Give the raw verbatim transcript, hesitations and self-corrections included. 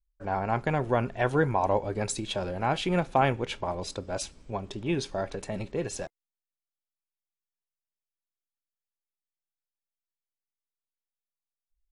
now, and I'm going to run every model against each other, and I'm actually going to find which model is the best one to use for our Titanic dataset.